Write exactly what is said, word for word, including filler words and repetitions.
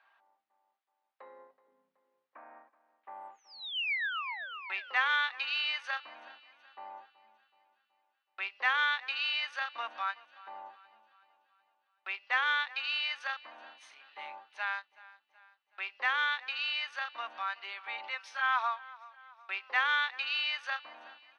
We not ease up. We not ease up upon. We not ease up. Selector. We not ease up upon the rhythm sound. We not ease up.